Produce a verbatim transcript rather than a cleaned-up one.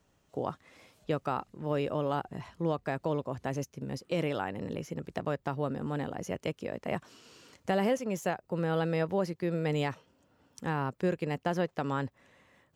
joka voi olla luokka- ja koulukohtaisesti myös erilainen. Eli siinä pitää voi ottaa huomioon monenlaisia tekijöitä. Ja täällä Helsingissä, kun me olemme jo vuosikymmeniä ää, pyrkineet tasoittamaan